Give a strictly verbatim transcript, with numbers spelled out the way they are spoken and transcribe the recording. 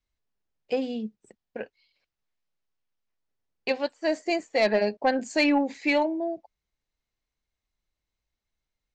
E eu vou-te ser sincera, quando saiu o filme,